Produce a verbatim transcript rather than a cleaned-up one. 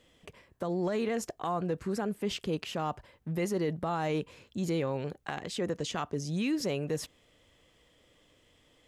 The latest on the Busan Fish Cake shop visited by Lee Jae-yong uh, showed that the shop is using this